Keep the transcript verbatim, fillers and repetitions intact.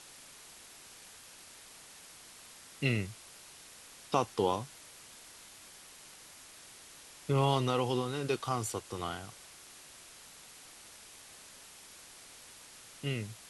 うん。サットはいやー、なるほどね。で、カンサットなんや。うん。